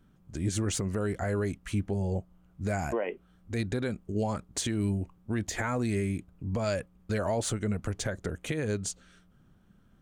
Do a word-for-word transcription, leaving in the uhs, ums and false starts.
these were some very irate people that right. they didn't want to retaliate, but they're also going to protect their kids.